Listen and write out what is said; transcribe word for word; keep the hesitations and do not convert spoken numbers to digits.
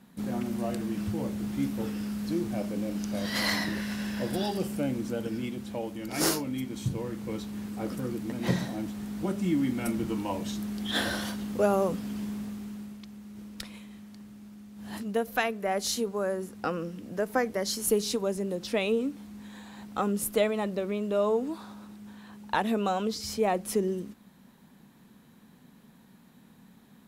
Down and write a report. The people do have an impact on you. Of all the things that Anita told you, and I know Anita's story because I've heard it many times, what do you remember the most? Well, the fact that she was, um, the fact that she said she was in the train, um, staring at the window at her mom. She had to